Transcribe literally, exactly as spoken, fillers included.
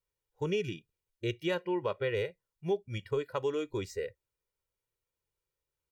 শুনিলি, এতিয়া তোৰ বাপেৰে মোক মিঠৈ খাবলৈ কৈছে।